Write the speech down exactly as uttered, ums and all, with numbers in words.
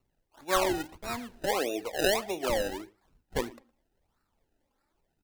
grown tenfold all the way from